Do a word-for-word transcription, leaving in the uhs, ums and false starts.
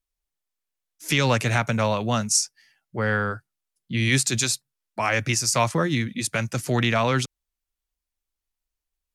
feel like it happened all at once, where you used to just buy a piece of software, you you spent the forty dollars